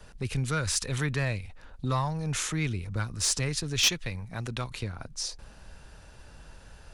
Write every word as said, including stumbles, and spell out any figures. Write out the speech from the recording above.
They conversed every day, long and freely, about the state of the shipping and the dockyards.